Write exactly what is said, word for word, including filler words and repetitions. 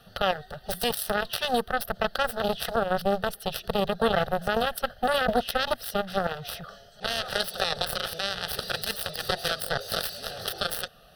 карта. Здесь врачи не просто показывали, чего можно достичь при регулярных занятиях, но и обучали всех желающих.